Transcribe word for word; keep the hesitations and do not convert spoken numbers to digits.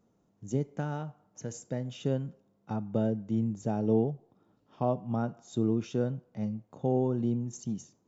Zeta Suspension Albendazole Hartman's Solution and Colimix